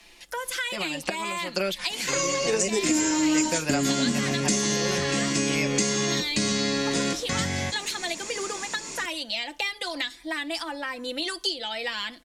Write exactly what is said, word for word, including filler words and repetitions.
Que bueno, está con nosotros el director de la Fundación. คิดว่าเราทำอะไรก็ไม่รู้ดูไม่ตั้งใจอย่างเงี้ยแล้วแก้มดูนะร้านในออนไลน์มีไม่รู้กี่ร้อยร้าน